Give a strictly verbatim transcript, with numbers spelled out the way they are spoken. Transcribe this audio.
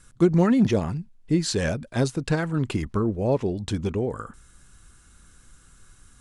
"Good morning, John," he said as the tavern keeper waddled to the door.